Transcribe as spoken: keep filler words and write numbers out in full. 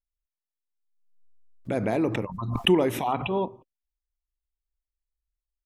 Beh, bello però, ma tu l'hai fatto?